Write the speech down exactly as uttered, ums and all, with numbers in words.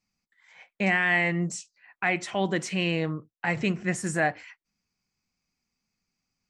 And I told the team, I think this is a,